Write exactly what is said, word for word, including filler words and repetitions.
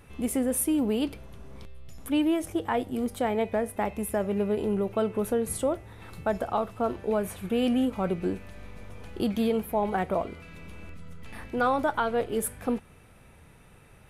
This is a seaweed. Previously I used China Plus that is available in local grocery store, but the outcome was really horrible. It didn't form at all. Now the agar is completely